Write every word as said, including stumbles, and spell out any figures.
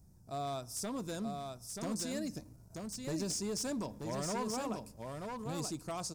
Uh, some of them uh, some don't of them see anything. Don't see anything. They just see a symbol. They or just an see old a relic. Symbol. Or an old relic. And you see crosses